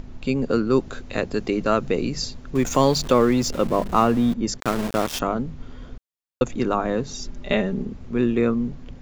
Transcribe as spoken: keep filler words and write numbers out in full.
Taking a look at the database, we found stories about Ali Iskandar Shah, Joseph Elias, and William